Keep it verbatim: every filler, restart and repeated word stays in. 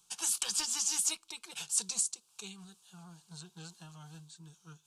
Sadistic game that never ends, it never ends, it never ends.